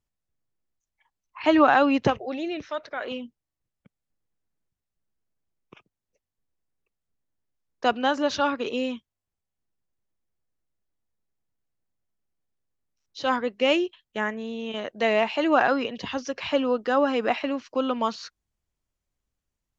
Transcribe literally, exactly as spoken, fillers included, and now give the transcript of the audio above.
حلو قوي. طب قوليلي الفترة ايه؟ طب نازلة شهر ايه؟ شهر الجاي يعني؟ ده حلو قوي، انت حظك حلو، الجو هيبقى حلو في كل مصر.